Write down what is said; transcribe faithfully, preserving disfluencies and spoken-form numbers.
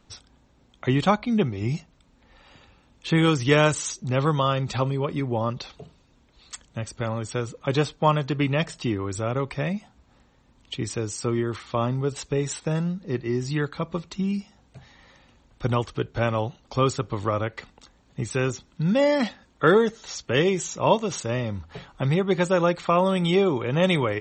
Are you talking to me? She goes, yes, never mind. Tell me what you want. Next panel, he says, I just wanted to be next to you. Is that okay? She says, so you're fine with space then? It is your cup of tea? Penultimate panel, close-up of Ruddock. He says, meh, Earth, space, all the same. I'm here because I like following you. And anyway,